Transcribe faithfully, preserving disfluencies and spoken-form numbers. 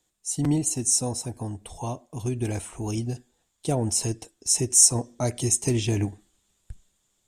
six mille sept cent cinquante-trois rue de la Flouride, quarante-sept, sept cents à Casteljaloux